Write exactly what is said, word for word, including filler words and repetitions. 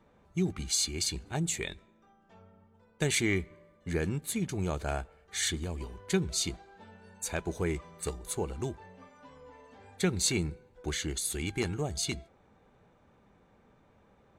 又比谐星安全。但是人最重要的是要有正信，才不会走错了路。正信不是随便乱信。